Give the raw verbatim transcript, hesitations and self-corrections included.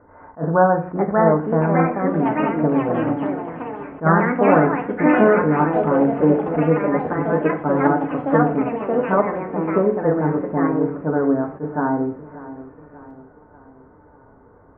as well as detailed challenge John Ford, who currently occupies the position of scientific biological thinking, helps to shape this understanding of killer whale societies.